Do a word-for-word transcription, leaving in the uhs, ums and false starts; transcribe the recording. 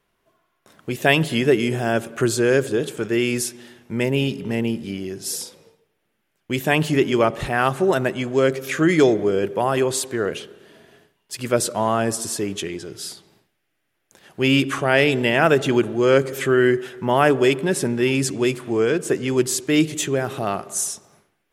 We thank you that you have preserved it for these many, many years. We thank you that you are powerful and that you work through your word by your Spirit to give us eyes to see Jesus. We pray now that you would work through my weakness and these weak words, that you would speak to our hearts,